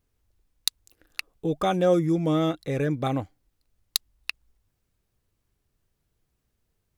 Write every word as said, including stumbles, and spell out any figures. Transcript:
Oka neo yuma erem bano.